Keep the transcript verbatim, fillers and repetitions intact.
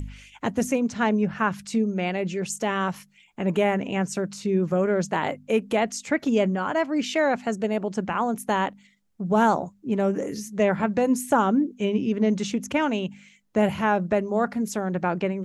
At the same time, you have to manage your staff and, again, answer to voters that it gets tricky. And not every sheriff has been able to balance that well. You know, there have been some, in, even in Deschutes County, that have been more concerned about getting